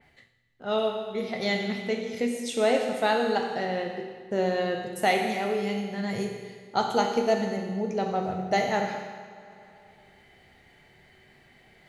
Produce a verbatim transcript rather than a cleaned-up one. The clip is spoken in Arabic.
آه، بيح يعني محتاج يخس شوية، ففعلًا لأ، بت بتساعدني أوي يعني إن أنا إيه، أطلع كده من الmood لمّا أبقى متضايقة أروح